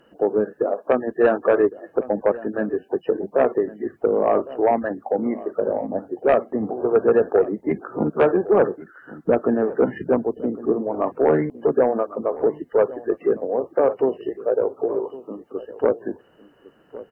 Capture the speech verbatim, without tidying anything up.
povestea asta, în ideea în care există compartiment de specialitate, există alți oameni, comisii care au analizat din punct de vedere politic, într-adevăr. Dacă ne uităm și dăm puțin filmul înapoi, totdeauna când au fost situații de genul ăsta, toți cei care au fost într-o situație